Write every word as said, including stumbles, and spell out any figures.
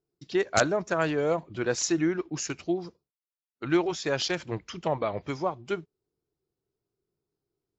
à l'intérieur de la cellule où se trouve l'EuroCHF, donc tout en bas. On peut voir deux